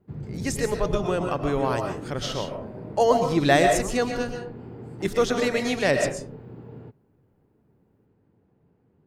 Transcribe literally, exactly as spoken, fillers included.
Если мы подумаем об Иоанне, хорошо, он является кем-то и в то же время не является.